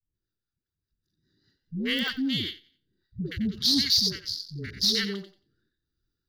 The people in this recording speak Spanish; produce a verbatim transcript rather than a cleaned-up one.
He aquí que pusiste del cielo